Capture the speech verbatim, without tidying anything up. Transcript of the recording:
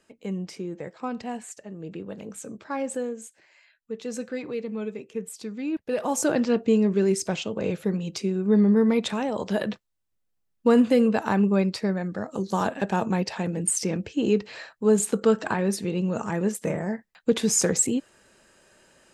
into their contest and maybe winning some prizes, which is a great way to motivate kids to read. But it also ended up being a really special way for me to remember my childhood. One thing that I'm going to remember a lot about my time in Stampede was the book I was reading while I was there, which was Circe.